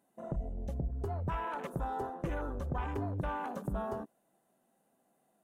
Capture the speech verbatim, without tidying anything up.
All for you, one girl for